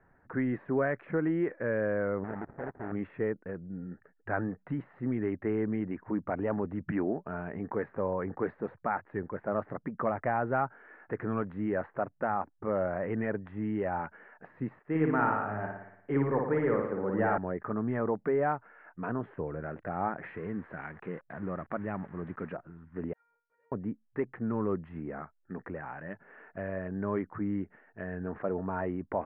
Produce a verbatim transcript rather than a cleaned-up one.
Qui su Actually è una emissione che unisce eh, tantissimi dei temi di cui parliamo di più eh, in questo, in questo spazio, in questa nostra piccola casa: tecnologia, start-up, energia, sistema eh, europeo, se vogliamo, economia europea, ma non solo, in realtà scienza anche. Allora parliamo, ve lo dico già, svegliamo, di tecnologia nucleare. Eh, noi qui eh, non faremo mai podcast